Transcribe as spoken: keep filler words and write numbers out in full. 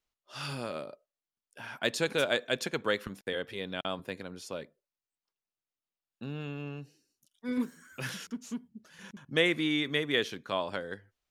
I took a I, I took a break from therapy, and now I'm thinking I'm just like, mm, maybe maybe I should call her.